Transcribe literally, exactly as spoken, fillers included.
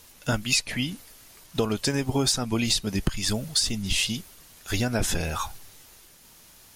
Un biscuit, dans le ténébreux symbolisme des prisons, signifie: rien à faire.